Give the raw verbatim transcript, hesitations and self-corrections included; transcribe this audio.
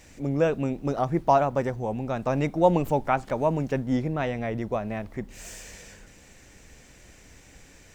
มึงเลิกมึงมึงเอาพี่ป๊อตออกไปจากหัวมึงก่อนตอนนี้กูว่ามึงโฟกัสกับว่ามึงจะดีขึ้นมายังไงดีกว่าแนนคือ